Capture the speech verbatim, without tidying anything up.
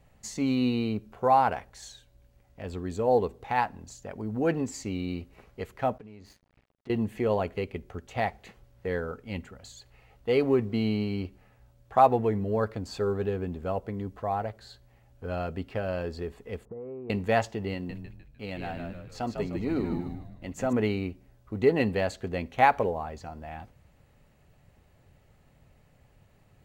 see products as a result of patents that we wouldn't see if companies didn't feel like they could protect their interests. They would be probably more conservative in developing new products uh, because if, if they invested in, in uh, something, something new and somebody who didn't invest could then capitalize on that,